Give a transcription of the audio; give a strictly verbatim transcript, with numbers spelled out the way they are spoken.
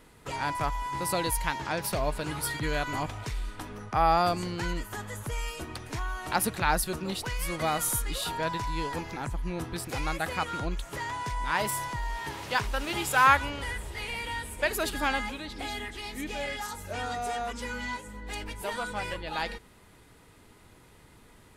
Einfach, das soll jetzt kein allzu aufwendiges Video werden auch. Ähm, also klar, es wird nicht sowas. Ich werde die Runden einfach nur ein bisschen aneinander cutten und nice. Ja, dann würde ich sagen, wenn es euch gefallen hat, würde ich mich übelst ähm, darüber freuen, wenn ihr Like